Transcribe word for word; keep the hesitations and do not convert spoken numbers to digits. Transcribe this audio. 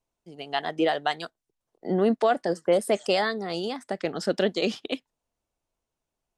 si tienen ganas de ir al baño, no importa, ustedes se quedan ahí hasta que nosotros lleguemos.